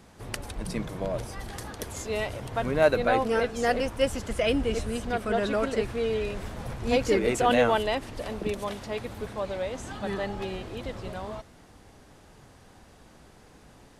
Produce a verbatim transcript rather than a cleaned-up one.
It's improvised. It's, yeah, but we know the know, no, no, this, this is the end. It's really not logical if we take it. It's only one left, and we won't take it before the race, but yeah. then we eat it, you know.